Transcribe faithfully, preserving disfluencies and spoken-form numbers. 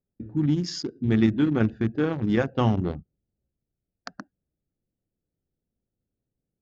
coulisses, mais les deux malfaiteurs l'y attendent.